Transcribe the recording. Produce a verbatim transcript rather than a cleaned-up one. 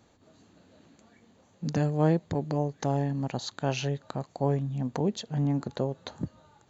давай поболтаем расскажи какой нибудь анекдот